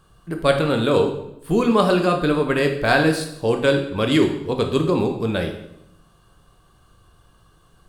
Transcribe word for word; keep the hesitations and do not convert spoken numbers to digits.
పట్టణంలో ఫూల్ మహల్గా పిలువబడే palace, hotel మరియు ఒక దుర్గము ఉన్నాయి.